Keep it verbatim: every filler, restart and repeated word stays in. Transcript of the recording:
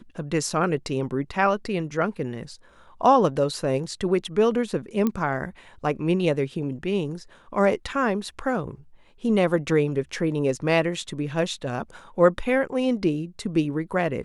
of dishonesty and brutality and drunkenness, all of those things to which builders of empire, like many other human beings, are at times prone. He never dreamed of treating his matters to be hushed up, or apparently indeed to be regretted.